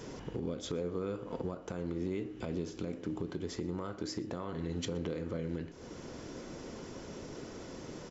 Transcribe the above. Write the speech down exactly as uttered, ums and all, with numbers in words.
whatsoever, or what time is it. I just like to go to the cinema to sit down and enjoy the environment.